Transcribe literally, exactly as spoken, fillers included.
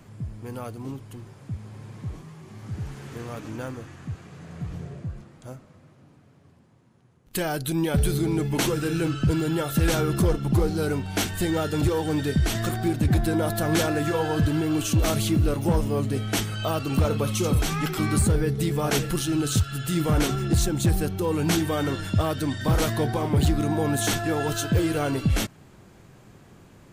Men adımı unuttum. Men adım näme? Ha? Ta dünya düzgünlü bu gözlerim, ının yan sebebi kor bu gözlerim. Sen adın yoğundu, kırk birde giden atan yerle yok oldu. Men üçün arşivler qozgoldu. Adım Gorbaçov, yıkıldı Sovet divarı, pırjına çıktı divanım. İçim ceset dolu nivanım. Adım Barack Obama, yigirmi on üç, yok açık eyrani.